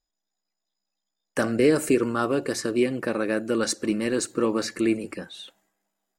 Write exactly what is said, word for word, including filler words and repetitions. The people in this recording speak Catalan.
També afirmava que s'havia encarregat de les primeres proves clíniques.